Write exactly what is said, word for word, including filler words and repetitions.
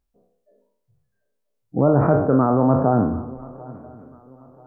ولا حتى معلومات عنه.